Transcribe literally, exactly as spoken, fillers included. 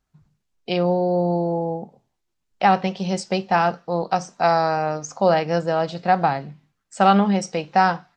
Eu, ela tem que respeitar o- as, as colegas dela de trabalho. Se ela não respeitar,